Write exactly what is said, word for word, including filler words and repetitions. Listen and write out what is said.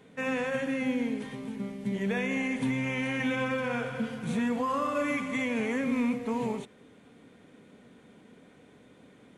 إليك إلى جوارك